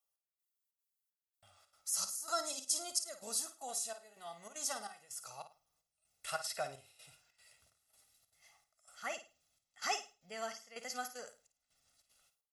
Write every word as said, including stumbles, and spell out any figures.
さすがにいちにちでごじゅっこを仕上げるのは無理じゃないですか？確かに。はいはい、では失礼いたします。